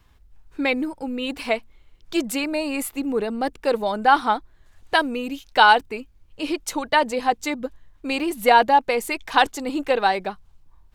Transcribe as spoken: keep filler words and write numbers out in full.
ਮੈਨੂੰ ਉਮੀਦ ਹੈ ਕੀ ਜੇ ਮੈਂ ਇਸ ਦੀ ਮੁਰੰਮਤ ਕਰਵਾਉਂਦਾ ਹਾਂ ਤਾਂ ਮੇਰੀ ਕਾਰ 'ਤੇ ਇਹ ਛੋਟਾ ਜਿਹਾ ਚਿੱਬ ਮੇਰੇ ਜ਼ਿਆਦਾ ਪੈਸੇ ਖ਼ਰਚ ਨਹੀਂ ਕਰਵਾਏਗਾ।